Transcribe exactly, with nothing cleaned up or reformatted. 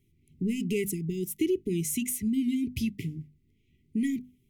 wey get about three point six million pipo. Na